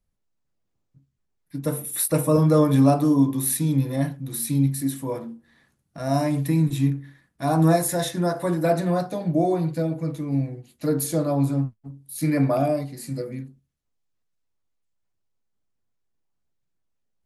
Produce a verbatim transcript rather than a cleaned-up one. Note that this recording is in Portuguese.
Você tá, você tá falando da onde? Lá do, do Cine, né? Do Cine que vocês foram. Ah, entendi. Ah, não é, você acha que a qualidade não é tão boa, então, quanto um tradicionalzão Cinemark, assim, da vida?